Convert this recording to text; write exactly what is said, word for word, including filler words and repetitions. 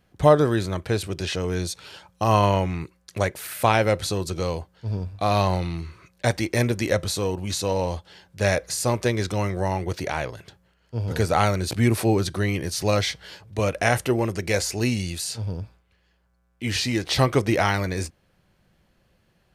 part of the reason I'm pissed with the show is, um, like five episodes ago, mm-hmm. um, at the end of the episode, we saw that something is going wrong with the island. Mm-hmm. Because the island is beautiful, it's green, it's lush. But after one of the guests leaves, mm-hmm. you see a chunk of the island is